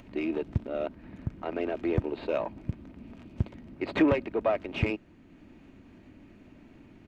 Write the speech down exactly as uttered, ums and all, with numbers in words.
that uh, I may not be able to sell. It's too late to go back and change.